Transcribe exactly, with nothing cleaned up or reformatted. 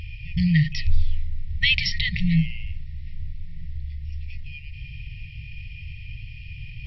Net. Ladies and gentlemen.